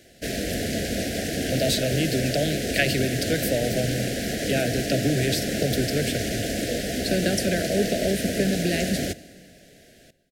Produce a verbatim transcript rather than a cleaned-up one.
Want als ze dat niet doen, dan krijg je weer die terugval van... ja, de taboe is, komt weer terug, zeg maar. Zodat we er open over kunnen blijven